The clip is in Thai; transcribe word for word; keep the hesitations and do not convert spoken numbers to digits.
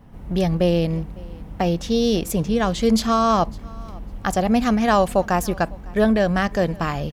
เบี่ยงเบนไปที่สิ่งที่เราชื่นชอบอาจจะได้ไม่ทำให้เราโฟกัสอยู่กับเรื่องเดิมมากเกินไป